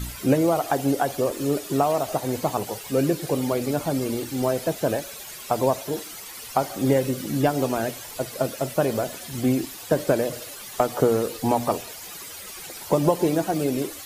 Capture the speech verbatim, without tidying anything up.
lañ war a aj ñu aj ko la war a sax ñu saxal ko loolu lépp kon mooy li nga xam ne ni mooy tegtale ak waxtu ak léegi njàng ma rek ak ak ak tariba di tegtale ak mokkal kon bokk yi nga xam ne ni